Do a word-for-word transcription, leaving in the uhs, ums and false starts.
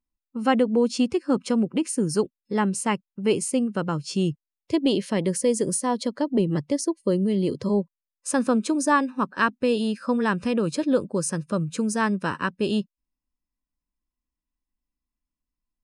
và được bố trí thích hợp cho mục đích sử dụng, làm sạch, vệ sinh và bảo trì. Thiết bị phải được xây dựng sao cho các bề mặt tiếp xúc với nguyên liệu thô. Sản phẩm trung gian hoặc a pê i không làm thay đổi chất lượng của sản phẩm trung gian và a pê i.